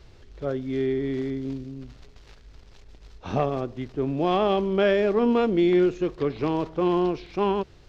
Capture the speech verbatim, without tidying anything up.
cahier. Ah, dites-moi, mère, mamie, ce que j'entends chanter.